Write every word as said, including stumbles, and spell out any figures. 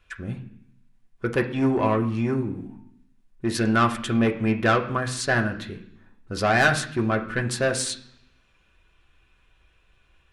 me, but that you are you is enough to make me doubt my sanity as I ask you, my princess,